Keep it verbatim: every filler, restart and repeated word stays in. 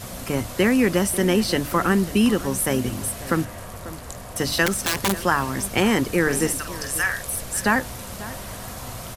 They're your destination for unbeatable savings, from to show-stopping flowers and irresistible desserts. Start